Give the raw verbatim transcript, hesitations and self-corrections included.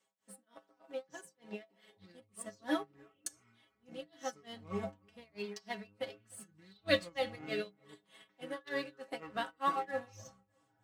Not my husband yet. And he said, well, you need a husband to help carry your heavy things, which made me giggle. And then I began to think about how our